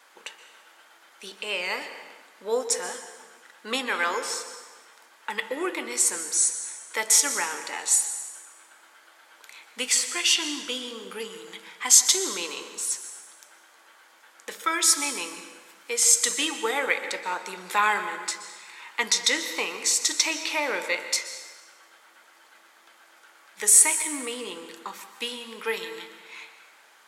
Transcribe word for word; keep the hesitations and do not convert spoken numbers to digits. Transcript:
The air, water, minerals, and organisms that surround us. The expression being green has two meanings. The first meaning is to be worried about the environment and to do things to take care of it. The second meaning of being green